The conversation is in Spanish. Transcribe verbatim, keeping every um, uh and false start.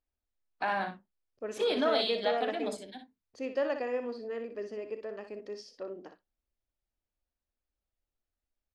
Ah, Porque sí, no, pensaría que y la toda la carga gente, emocional. sí, toda la carga emocional y pensaría que toda la gente es tonta.